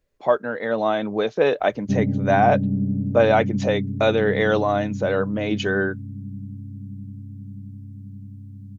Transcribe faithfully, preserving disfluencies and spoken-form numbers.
partner airline with it, I can take that, but I can take other airlines that are major